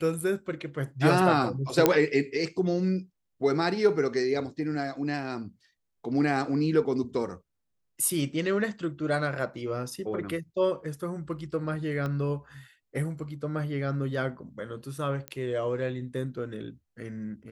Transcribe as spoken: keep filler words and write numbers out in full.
Entonces, porque pues Dios... Ah, o sea, es como un poemario, pero que digamos tiene una, una como una, un hilo conductor. Sí, tiene una estructura narrativa, sí, bueno. Porque esto, esto es un poquito más llegando, es un poquito más llegando ya, bueno, tú sabes que ahora el intento en el, en,